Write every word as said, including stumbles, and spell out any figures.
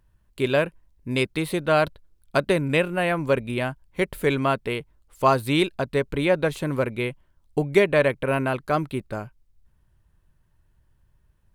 Killer, ਨੇਤੀ ਸਿਧਾਰਥ ਅਤੇ ਨਿਰਨਯਮ ਵਰਗੀਆਂ hit ਫਿਲਮਾਂ ਤੇ ਫ਼ਾਜ਼ੀਲ ਅਤੇ ਪ੍ਰਿਯਦਰਸ਼ਨ ਵਰਗੇ ਉੱਘੇ ਡਾਇਰੈਕਟਰਾਂ ਨਾਲ ਕੰਮ ਕੀਤਾ।